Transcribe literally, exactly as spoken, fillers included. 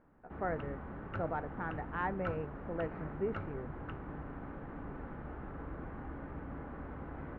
further. So by the time that I made selections this year,